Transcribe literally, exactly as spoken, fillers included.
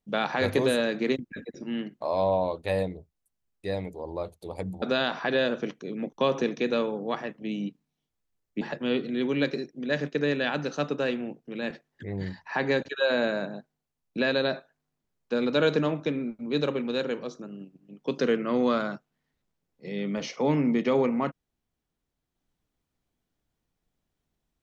بقى حاجه جاتوزو. كده جرينتا كده. مم. اه جامد، جامد والله كنت بحبه. ده حاجه في المقاتل كده، وواحد بي بيح- اللي يقول لك من الاخر كده، اللي يعدي الخط ده هيموت من الاخر. مم. حاجه كده. لا لا لا، ده لدرجه ان هو ممكن بيضرب المدرب اصلا من كتر ان هو إيه، مشحون بجو الماتش.